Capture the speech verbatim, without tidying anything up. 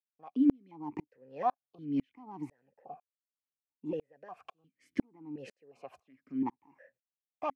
Na imię miała Petunia i mieszkała w zamku. Jej zabawki z trudem mieściły się w trzech komnatach. Tak